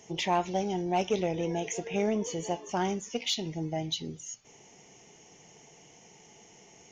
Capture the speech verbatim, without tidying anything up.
and traveling and regularly makes appearances at science fiction conventions.